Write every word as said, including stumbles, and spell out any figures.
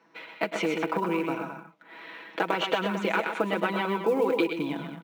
erzählte Koreba. Dabei stammen sie ab von der Banyaruguru-Ethnie,